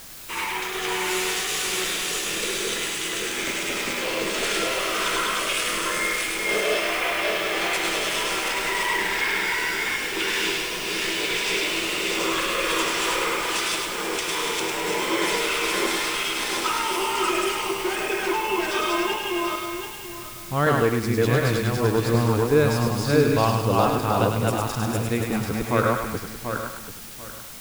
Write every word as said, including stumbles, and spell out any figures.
Alright, ladies and gentlemen, you know where we're going with this. This is the bottom of the laptop. That's time to take things apart.